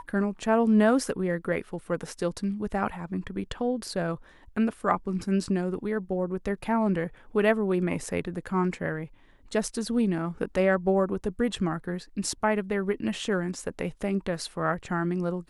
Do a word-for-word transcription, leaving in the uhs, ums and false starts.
Colonel Chettle knows that we are grateful for the Stilton without having to be told so, and the Froplinsons know that we are bored with their calendar, whatever we may say to the contrary, just as we know that they are bored with the bridge markers, in spite of their written assurance that they thanked us for our charming little